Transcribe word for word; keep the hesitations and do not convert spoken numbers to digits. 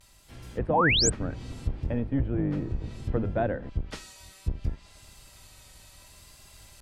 It's always different, and it's usually for the better.